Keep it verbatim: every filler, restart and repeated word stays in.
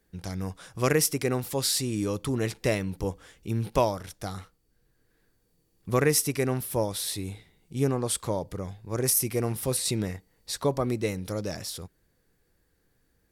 Vorresti che non fossi io, tu nel tempo, in porta. Vorresti che non fossi, io non lo scopro. Vorresti che non fossi me, scopami dentro adesso.